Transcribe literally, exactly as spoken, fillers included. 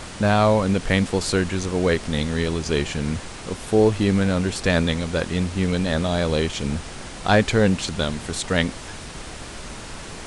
Now, in the painful surges of awakening realization, of full human understanding of that inhuman annihilation, I turned to them for strength.